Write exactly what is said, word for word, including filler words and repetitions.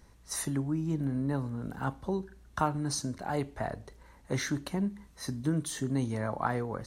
Tfelwiyin-nniḍen n Apple qqaren-asent iPad, acu kan teddunt s unaggraw iOS.